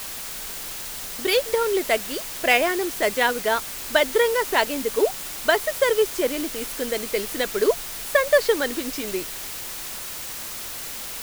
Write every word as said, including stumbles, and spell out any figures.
బ్రేక్డౌన్లు తగ్గి ప్రయాణం సజావుగా, భద్రంగా సాగేందుకు బస్సు సర్వీస్ చర్యలు తీసుకుందని తెలిసినప్పుడు సంతోషమనిపించింది.